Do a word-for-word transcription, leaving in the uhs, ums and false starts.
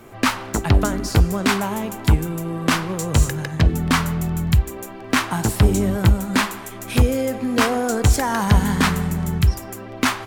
I find someone like you, I feel hypnotized.